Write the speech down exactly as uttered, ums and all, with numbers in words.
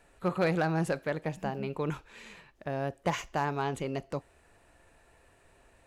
koko elämänsä pelkästään niin kuin, ö, tähtäämään sinne to-